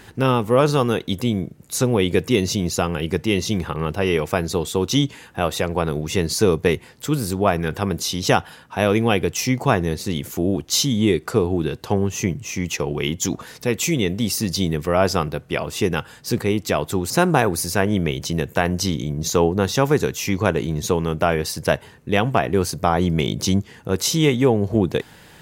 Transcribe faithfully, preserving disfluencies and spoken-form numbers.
那 Verizon 呢，一定身为一个电信商啊，一个电信行啊，它也有贩售手机，还有相关的无线设备。除此之外呢，他们旗下还有另外一个区块呢，是以服务企业客户的通讯需求为主。在去年第四季呢 ，Verizon 的表现啊，是可以缴出三百五十三亿美金的单季营收。那消费者区块的营收呢，大约是在两百六十八亿美金，而企业用户的